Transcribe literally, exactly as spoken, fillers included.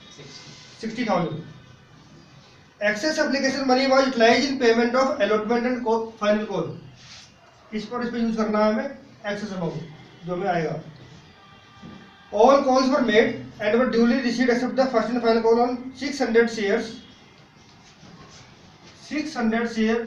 sixty thousand. Excess application money was utilized in payment of allotment and final call. इस पर इस पे use करना है हमें excess amount जो हमें आएगा. All calls were made and were duly received except the first and final call on six hundred shares. six hundred share